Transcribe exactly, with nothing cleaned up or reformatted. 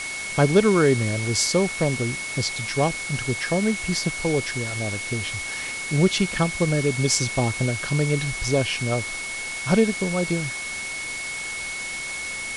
My literary man was so friendly as to drop into a charming piece of poetry on that occasion, in which he complimented Missus Bakken on coming into possession of... How did it go, my dear?